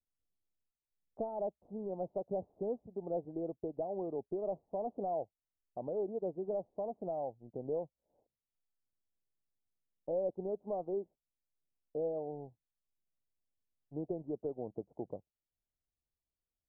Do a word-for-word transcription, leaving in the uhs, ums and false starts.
Cara, tinha, mas só que a chance do brasileiro pegar um europeu era só na final. A maioria das vezes era só na final, entendeu? É, que nem a última vez, é, eu não entendi a pergunta, desculpa.